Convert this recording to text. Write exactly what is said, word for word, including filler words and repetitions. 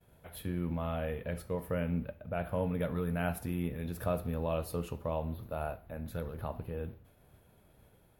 to my ex-girlfriend back home, and it got really nasty, and it just caused me a lot of social problems with that, and just got really complicated.